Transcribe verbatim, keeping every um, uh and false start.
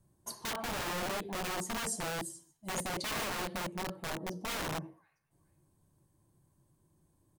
Its popularity among citizens is they generally think the report is boring.